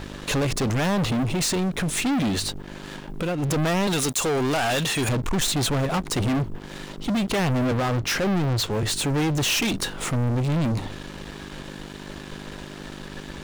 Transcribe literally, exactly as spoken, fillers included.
collected round him, he seemed confused, but at the demand of the tall lad who had pushed his way up to him, he began in a rather tremulous voice to read the sheet from the beginning.